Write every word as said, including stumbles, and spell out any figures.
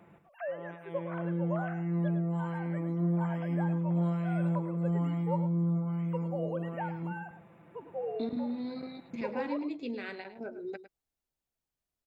อืมแถวบ้านนี่ไม่ได้กินนานแล้วแบบมัน